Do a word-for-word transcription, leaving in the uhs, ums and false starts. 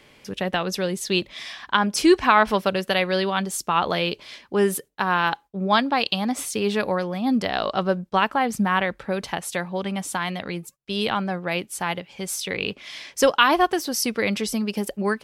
which I thought was really sweet. Um, two powerful photos that I really wanted to spotlight was uh, one by Anastasia Orlando of a Black Lives Matter protester holding a sign that reads, "Be on the right side of history." So I thought this was super interesting because working